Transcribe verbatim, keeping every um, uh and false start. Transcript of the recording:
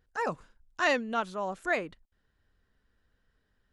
Oh, I am not at all afraid.